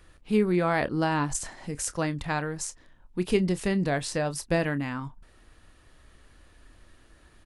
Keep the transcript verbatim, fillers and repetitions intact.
"Here we are at last," exclaimed Hatteras. "We can defend ourselves better now."